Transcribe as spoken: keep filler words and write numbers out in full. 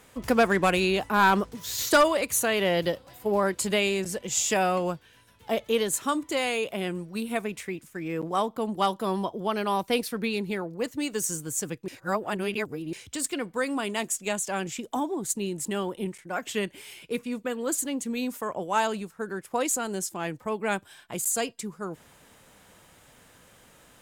Welcome, everybody. I'm so excited for today's show. It is Hump Day, and we have a treat for you. Welcome, welcome, one and all. Thanks for being here with me. This is the Civic Hero on Radio. Just going to bring my next guest on. She almost needs no introduction. If you've been listening to me for a while, you've heard her twice on this fine program. I cite to her